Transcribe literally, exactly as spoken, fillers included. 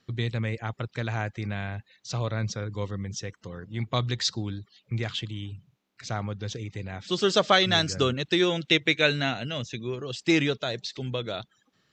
gobyerno may apat kalahati na sahuran sa government sector. Yung public school, hindi actually kasama doon sa eight and a half. So sir, sa finance doon, ito yung typical na ano, siguro stereotypes kumbaga